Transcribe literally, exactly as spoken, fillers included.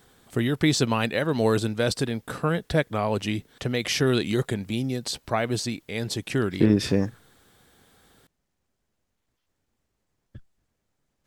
For your peace of mind, Evermore is invested in current technology to make sure that your convenience, privacy, and security. Sí, sí.